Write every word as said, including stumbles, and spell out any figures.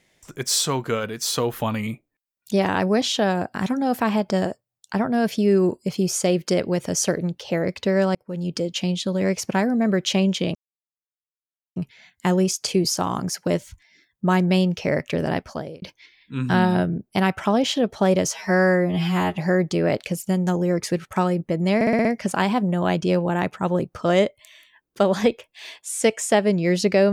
It's so good. It's so funny. Yeah, I wish, uh, I don't know if I had to, I don't know if you, if you saved it with a certain character, like when you did change the lyrics, but I remember changing at least two songs with my main character that I played. Mm-hmm. Um, and I probably should have played as her and had her do it, because then the lyrics would have probably been there, because I have no idea what I probably put. But like six, seven years ago,